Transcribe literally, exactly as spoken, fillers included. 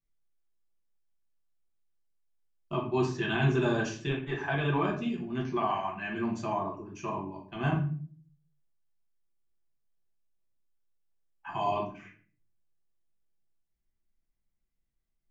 طب بص، انا هنزل اشتري الحاجة دلوقتي ونطلع نعملهم سوا على طول ان شاء الله. تمام. حاضر.